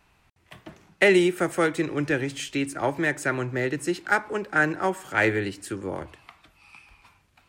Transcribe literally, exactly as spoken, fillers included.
Ellie verfolgt den Unterricht stets aufmerksam und meldet sich ab und an auch freiwillig zu Wort.